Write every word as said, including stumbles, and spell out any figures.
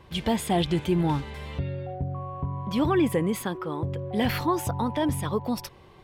du passage de témoin. Durant les années cinquante, la France entame sa reconstruction.